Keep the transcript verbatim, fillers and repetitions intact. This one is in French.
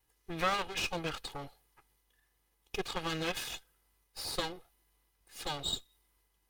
vingt rue Chambertrand, quatre-vingt-neuf, cent, Fens